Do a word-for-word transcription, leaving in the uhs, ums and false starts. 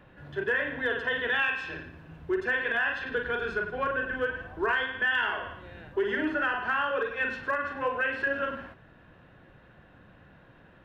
Today we are taking action. We're taking action because it's important to do it right now. We're using our power to end structural racism